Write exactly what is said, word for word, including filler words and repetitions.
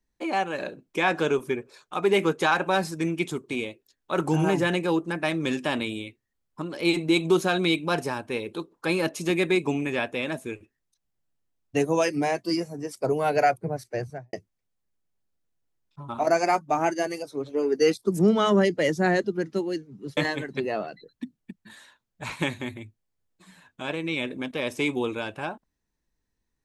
यार क्या करूँ फिर। अभी देखो चार पांच दिन की छुट्टी है और घूमने हाँ। जाने का उतना टाइम मिलता नहीं है। हम एक, एक दो साल में एक बार जाते हैं तो कहीं अच्छी जगह पे ही घूमने जाते हैं ना फिर। देखो भाई, मैं तो ये सजेस्ट करूंगा, अगर आपके पास पैसा है और हाँ। अगर आप बाहर जाने का सोच रहे हो विदेश, तो घूम आओ भाई, पैसा है तो फिर तो कोई उसमें है, फिर तो क्या बात है। अरे नहीं, मैं तो ऐसे ही बोल रहा था।